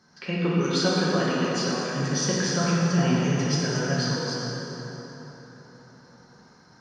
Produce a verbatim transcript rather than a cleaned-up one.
capable of subdividing itself into six self-contained interstellar vessels.